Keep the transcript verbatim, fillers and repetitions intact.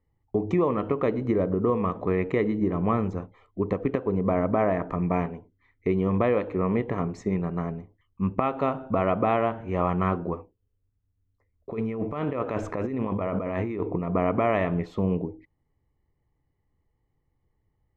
Ukiwa unatoka jiji la Dodoma kuelekea jiji la Mwanza, utapita kwenye barabara ya Pambani yenye umbali wa kilomita hamsini na nane mpaka barabara ya Wanagwa. Kwenye upande wa kaskazini mwa barabara hiyo kuna barabara ya Misungwi.